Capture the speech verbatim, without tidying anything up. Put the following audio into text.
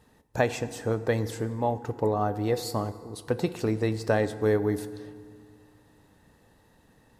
Patients who have been through multiple I V F cycles, particularly these days where we've